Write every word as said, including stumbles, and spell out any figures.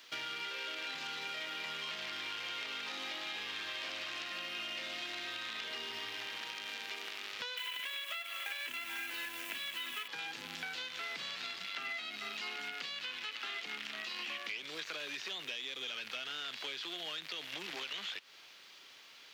En nuestra edición de ayer de La Ventana, pues hubo momentos muy buenos.